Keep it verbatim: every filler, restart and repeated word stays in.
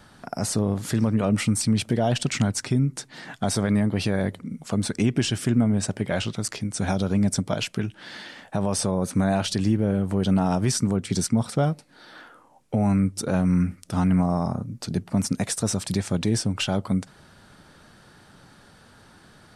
Also Film hat mich allem schon ziemlich begeistert, schon als Kind. Also wenn irgendwelche, vor allem so epische Filme, haben mich sehr begeistert als Kind, so Herr der Ringe zum Beispiel. Er war so meine erste Liebe, wo ich dann auch wissen wollte, wie das gemacht wird. Und ähm, da haben wir mal so die ganzen Extras auf die D V D so geschaut und